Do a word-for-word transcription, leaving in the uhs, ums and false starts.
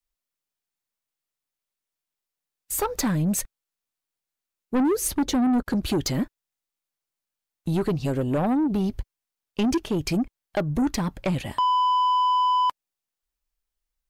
Sometimes, when you switch on your computer, you can hear a long beep indicating a boot up error.